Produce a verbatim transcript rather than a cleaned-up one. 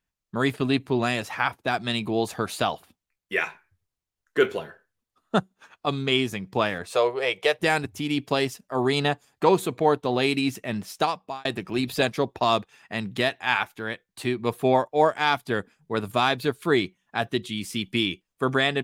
Marie-Philippe Poulin has half that many goals herself. Yeah. Good player. Amazing player. So, hey, get down to T D Place Arena, go support the ladies, and stop by the Glebe Central Pub and get after it to before or after, where the vibes are free at the G C P. For Brandon